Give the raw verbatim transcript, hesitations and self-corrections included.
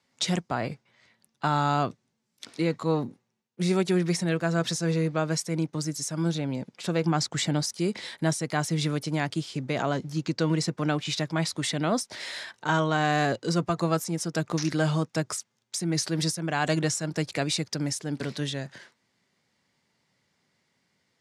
čerpaj. A jako v životě už bych se nedokázala představit, že bych byla ve stejné pozici. Samozřejmě, člověk má zkušenosti, naseká si v životě nějaké chyby, ale díky tomu, když se ponaučíš, tak máš zkušenost. Ale zopakovat si něco takového, tak si myslím, že jsem ráda, kde jsem teďka. Víš, jak to myslím, protože